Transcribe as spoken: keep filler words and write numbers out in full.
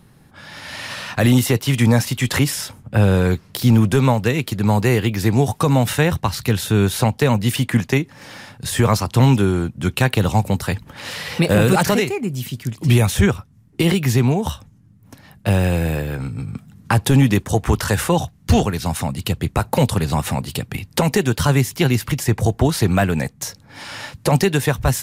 À l'initiative d'une institutrice euh, qui nous demandait, et qui demandait à Éric Zemmour comment faire parce qu'elle se sentait en difficulté sur un certain nombre de, de cas qu'elle rencontrait. Mais on euh, peut attendez, traiter des difficultés. Bien sûr. Éric Zemmour euh, a tenu des propos très forts pour les enfants handicapés, pas contre les enfants handicapés. Tenter de travestir l'esprit de ses propos, c'est malhonnête. Tenter de faire passer